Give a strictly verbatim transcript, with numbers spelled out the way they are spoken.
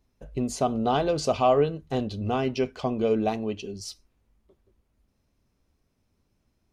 in some Nilo-Saharan and Niger-Congo languages.